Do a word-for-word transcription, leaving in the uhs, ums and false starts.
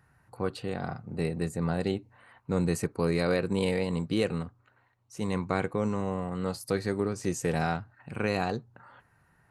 coche a- de- desde Madrid, donde se podía ver nieve en invierno. Sin embargo, no, no estoy seguro si será real,